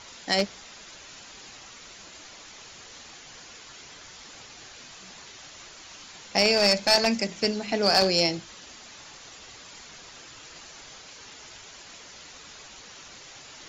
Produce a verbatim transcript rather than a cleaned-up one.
اهي ايوه، هي فعلا كانت فيلم حلو قوي يعني.